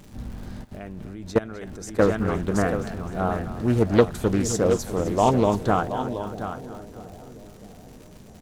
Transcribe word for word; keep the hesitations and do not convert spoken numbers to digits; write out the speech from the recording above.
and regenerate the skeleton on demand. Uh, we had looked for these cells for a long, long time.